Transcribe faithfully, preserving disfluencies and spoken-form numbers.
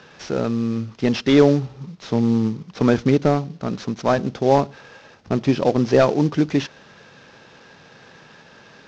ähm, die Entstehung zum, zum Elfmeter, dann zum zweiten Tor, natürlich auch ein sehr unglücklich